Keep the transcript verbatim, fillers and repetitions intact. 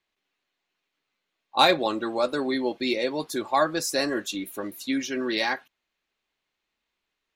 I wonder whether we will be able to harvest energy from fusion reactors.